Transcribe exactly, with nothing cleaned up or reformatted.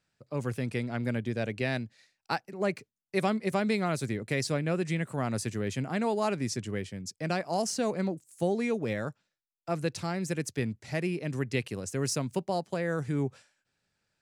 overthinking. I'm going to do that again. I, like, if I'm if I'm being honest with you, okay, so I know the Gina Carano situation. I know a lot of these situations. And I also am fully aware of the times that it's been petty and ridiculous. There was some football player who